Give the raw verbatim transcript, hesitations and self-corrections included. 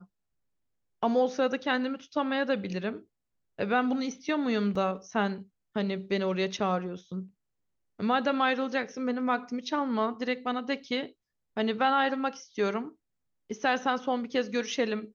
Ama o sırada kendimi tutamaya da bilirim. E ben bunu istiyor muyum da sen hani beni oraya çağırıyorsun? E madem ayrılacaksın benim vaktimi çalma. Direkt bana de ki hani ben ayrılmak istiyorum. İstersen son bir kez görüşelim.